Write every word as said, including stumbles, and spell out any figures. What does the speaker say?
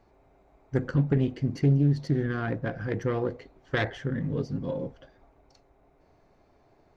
The company continues to deny that hydraulic fracturing was involved.